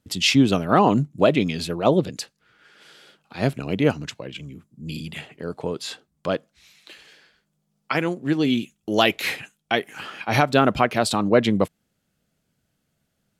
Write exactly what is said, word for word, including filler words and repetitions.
to choose on their own, wedging is irrelevant. I have no idea how much wedging you need, air quotes, but I don't really like, I, I have done a podcast on wedging before.